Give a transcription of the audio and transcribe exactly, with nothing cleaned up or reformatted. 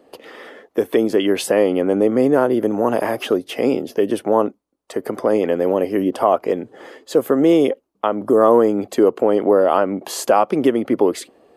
the things that you're saying, and then they may not even want to actually change. They just want to complain and they want to hear you talk. And so for me, I'm growing to a point where I'm stopping giving people excuses.